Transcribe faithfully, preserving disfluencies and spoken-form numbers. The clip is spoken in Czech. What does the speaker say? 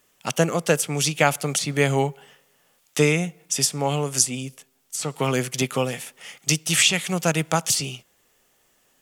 A ten otec mu říká v tom příběhu, ty jsi mohl vzít cokoliv, kdykoliv. Vždyť ti všechno tady patří.